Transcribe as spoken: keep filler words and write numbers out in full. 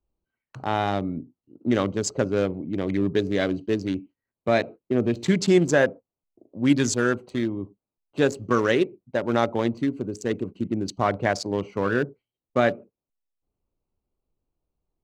Um, you know, just because of, you know, you were busy, I was busy. But, you know, there's two teams that we deserve to just berate that we're not going to for the sake of keeping this podcast a little shorter. But